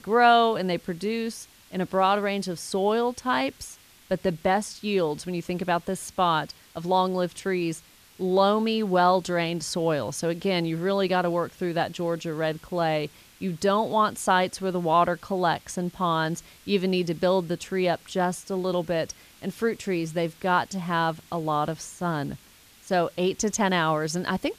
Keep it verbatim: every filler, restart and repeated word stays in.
grow and they produce in a broad range of soil types, but the best yields, when you think about this spot of long-lived trees, loamy, well-drained soil. So again, you've really got to work through that Georgia red clay. You don't want sites where the water collects in ponds. You even need to build the tree up just a little bit. And fruit trees, they've got to have a lot of sun. So eight to ten hours. And I think